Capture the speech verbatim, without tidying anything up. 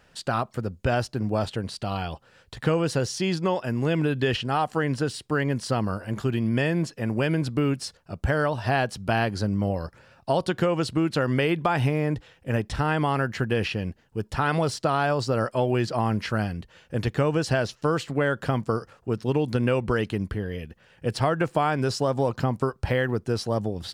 stop for the best in Western style. Tecovas has seasonal and limited edition offerings this spring and summer, including men's and women's boots, apparel, hats, bags, and more. All Tecovas boots are made by hand in a time-honored tradition with timeless styles that are always on trend. And Tecovas has first-wear comfort with little to no break-in period. It's hard to find this level of comfort paired with this level of